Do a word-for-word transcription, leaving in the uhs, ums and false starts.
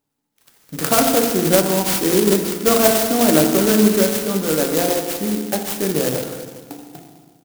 Grâce à ces avancées, l'exploration et la colonisation de la galaxie accélèrent.